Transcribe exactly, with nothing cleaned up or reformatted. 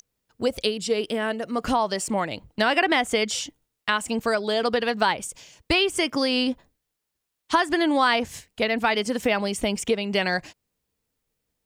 with A J and McCall this morning. Now, I got a message asking for a little bit of advice. Basically, husband and wife get invited to the family's Thanksgiving dinner.